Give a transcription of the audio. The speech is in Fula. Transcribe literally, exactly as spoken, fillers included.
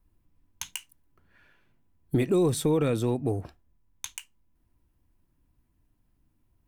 Mi ɗo sora zoɓo.